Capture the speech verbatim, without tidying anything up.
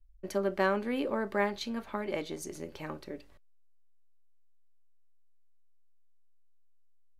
until a boundary or a branching of hard edges is encountered.